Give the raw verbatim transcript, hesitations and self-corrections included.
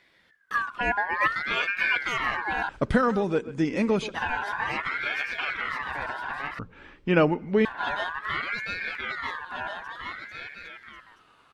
A parable that the English, you know, we